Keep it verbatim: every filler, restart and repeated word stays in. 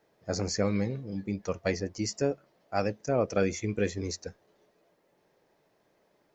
Essencialment un pintor paisatgista adepte a la tradició impressionista.